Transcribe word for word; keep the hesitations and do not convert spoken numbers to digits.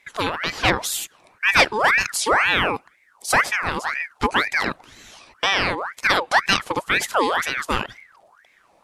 I'll put that for the first three answers now.